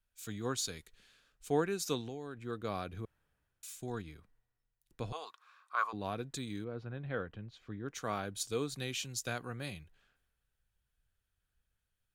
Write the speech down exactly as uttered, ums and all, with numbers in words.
for your sake, for it is the Lord your God who for you. Behold, I have allotted to you as an inheritance for your tribes those nations that remain,